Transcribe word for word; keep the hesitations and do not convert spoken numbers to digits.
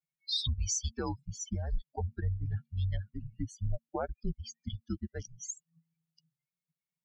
Su visita oficial comprende las minas del decimocuarto distrito de París.